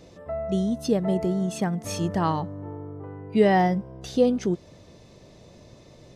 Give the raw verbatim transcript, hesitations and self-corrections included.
李姐妹的意向祈祷，愿天主